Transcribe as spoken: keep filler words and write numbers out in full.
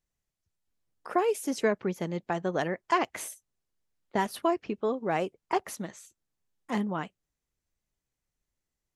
Christ is represented by the letter X. That's why people write Xmas. And why?